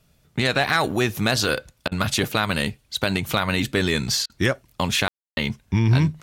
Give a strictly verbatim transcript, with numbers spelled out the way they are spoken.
Yeah, they're out with Mesut and Mathieu Flamini, spending Flamini's billions yep. on champagne mm-hmm. and